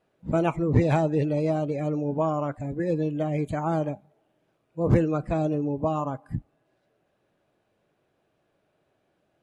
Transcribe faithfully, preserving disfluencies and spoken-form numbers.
فنحن في هذه الليالي المباركة بإذن الله تعالى وفي المكان المبارك